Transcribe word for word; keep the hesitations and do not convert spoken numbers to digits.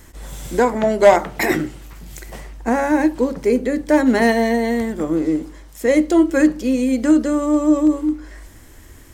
Dors mon gars. À côté de ta mère, fais ton petit dodo.